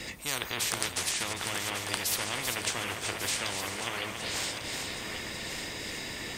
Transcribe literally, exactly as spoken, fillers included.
He had an issue with the show going on here, so I'm going to try to put the show online.